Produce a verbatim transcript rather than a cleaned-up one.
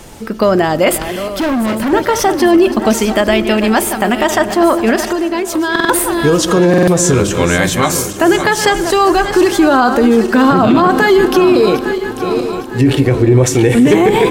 コーナーです。今日も田中社長にお越しいただいております。田中社長、よろしくお願いします。よろしくお願いします。よろしくお願いします。田中社長が来る日はというか、また雪雪が降りますね。ね